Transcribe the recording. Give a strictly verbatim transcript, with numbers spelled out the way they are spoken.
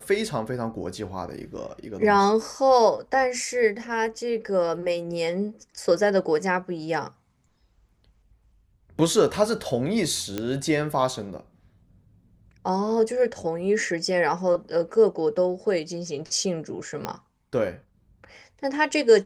非常非常国际化的一个一个东西。然后，但是它这个每年所在的国家不一样。不是，它是同一时间发生的。哦，就是同一时间，然后呃各国都会进行庆祝，是吗？对。但它这个